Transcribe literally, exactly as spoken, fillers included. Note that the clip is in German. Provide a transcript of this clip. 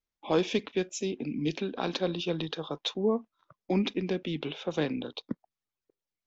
Häufig wird sie in mittelalterlicher Literatur und in der Bibel verwendet.